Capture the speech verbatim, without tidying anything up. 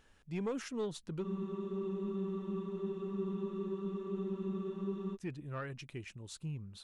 The emotional stability in our educational schemes.